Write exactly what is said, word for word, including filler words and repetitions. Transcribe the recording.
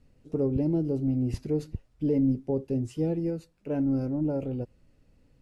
problemas, los ministros plenipotenciarios reanudaron las relaciones.